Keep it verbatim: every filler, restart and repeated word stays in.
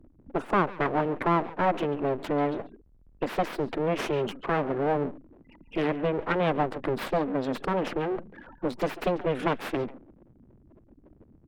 The fact that when God urgently to his assistant to initiate private room, he had been unable to conceal his astonishment was distinctly vexing.